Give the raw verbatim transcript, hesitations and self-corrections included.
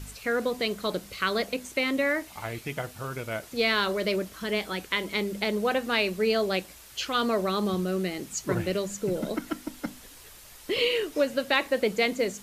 terrible thing called a palate expander. I think I've heard of that. Yeah, where they would put it like, and, and, and one of my real like trauma-rama moments from right. middle school was the fact that the dentist